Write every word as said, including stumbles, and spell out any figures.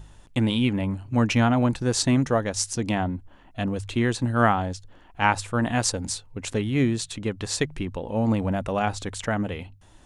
In the evening, Morgiana went to the same druggists again, and with tears in her eyes, asked for an essence which they used to give to sick people only when at the last extremity.